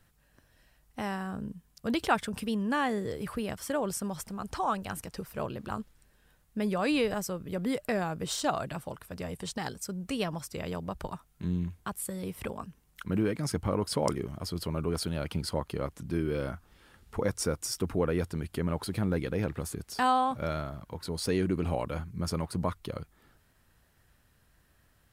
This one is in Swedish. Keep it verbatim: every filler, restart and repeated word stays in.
Eh, och det är klart som kvinna i, i chefsroll så måste man ta en ganska tuff roll ibland. Men jag, är ju, alltså, jag blir ju överkörd av folk för att jag är för snäll. Så det måste jag jobba på. Mm. Att säga ifrån. Men du är ganska paradoxal ju. Alltså så när du resonerar kring saker. Att du är, på ett sätt står på dig jättemycket. Men också kan lägga dig helt plötsligt. Ja. Eh, och så säger hur du vill ha det. Men sen också backar.